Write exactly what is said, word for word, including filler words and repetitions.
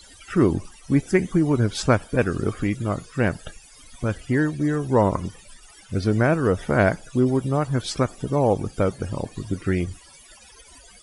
True, we think we would have slept better if we'd not dreamt, but here we are wrong. As a matter of fact, we would not have slept at all without the help of the dream.